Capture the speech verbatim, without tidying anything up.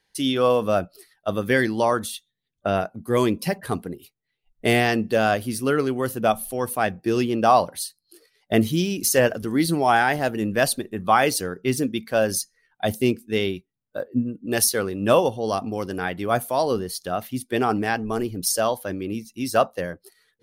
C E O of a of a very large uh, growing tech company. And uh, he's literally worth about four or five billion dollars. And he said, the reason why I have an investment advisor isn't because I think they uh, necessarily know a whole lot more than I do. I follow this stuff. He's been on Mad Money himself. I mean, he's he's up there.